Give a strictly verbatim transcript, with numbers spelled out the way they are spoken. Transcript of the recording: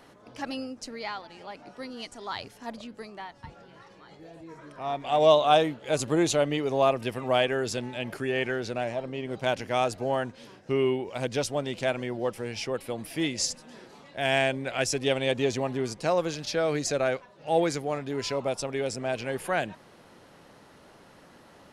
coming to reality, like bringing it to life? How did you bring that idea to life? Um, I, well, I, as a producer, I meet with a lot of different writers and, and creators, and I had a meeting with Patrick Osborne, who had just won the Academy Award for his short film Feast. And I said, do you have any ideas you want to do as a television show? He said, I always have wanted to do a show about somebody who has an imaginary friend.